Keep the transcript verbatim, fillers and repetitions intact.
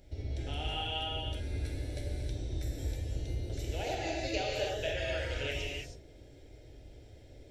Uh, let's see, do I have anything else that's better for enhancements?